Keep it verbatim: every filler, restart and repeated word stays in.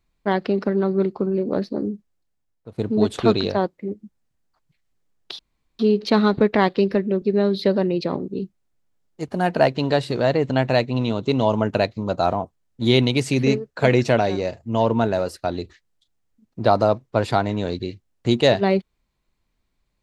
Packing करना बिल्कुल नहीं पसंद। तो फिर मैं पूछ क्यों थक रही है? जाती हूँ कि जहाँ पे ट्रैकिंग करनी होगी मैं उस जगह नहीं जाऊंगी। इतना ट्रैकिंग का शिव है, इतना ट्रैकिंग नहीं होती, नॉर्मल ट्रैकिंग बता रहा हूँ। ये नहीं कि सीधी फिर क्या खड़ी चढ़ाई है? है, नॉर्मल है बस, खाली ज्यादा परेशानी नहीं होगी। ठीक है। लाइफ